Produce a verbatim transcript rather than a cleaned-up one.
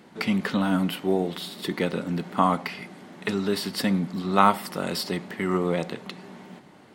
King clowns waltzed together in the park, eliciting laughter as they pirouetted.